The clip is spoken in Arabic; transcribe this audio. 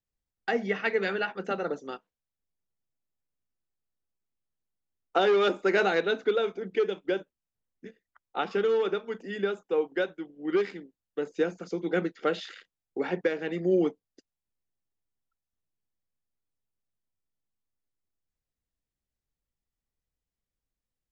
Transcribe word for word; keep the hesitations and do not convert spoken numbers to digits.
اي حاجه بيعملها احمد سعد انا بسمعها. ايوه يا اسطى جدع، الناس كلها بتقول كده بجد، عشان هو دمه تقيل يا اسطى وبجد ورخم. بس يا اسطى صوته جامد فشخ، وبحب اغانيه موت.